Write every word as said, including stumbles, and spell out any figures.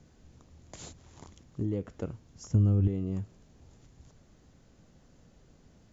лектор становление